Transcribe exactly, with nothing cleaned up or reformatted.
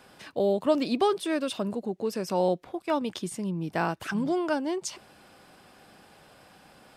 어, 그런데 이번 주에도 전국 곳곳에서 폭염이 기승입니다. 당분간은 책